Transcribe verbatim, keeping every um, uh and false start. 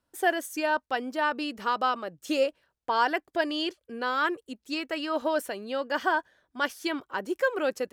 अमृतसरस्य पञ्जाबीधाबा मध्ये पालक् पनीर्, नान् इत्येतयोः संयोगः मह्यम् अधिकं रोचते।